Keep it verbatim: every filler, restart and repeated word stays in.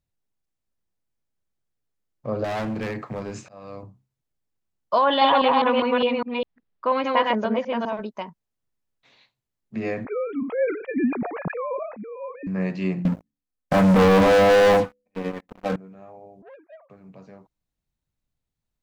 Hola André, ¿cómo has estado? Hola Alejandro, muy bien. ¿Cómo estás? ¿En dónde estás ahorita? Bien, en Medellín. Ando eh, dando una, pues, un paseo.